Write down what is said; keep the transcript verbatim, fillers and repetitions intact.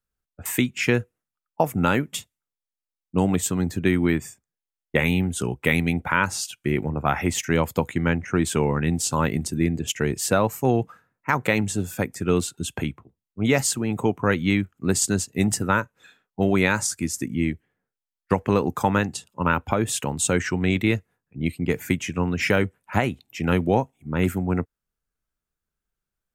a feature of note, normally something to do with games or gaming past, be it one of our history of documentaries or an insight into the industry itself, or how games have affected us as people. Well, yes, we incorporate you, listeners, into that. All we ask is that you drop a little comment on our post on social media and you can get featured on the show. Hey, do you know what? You may even win a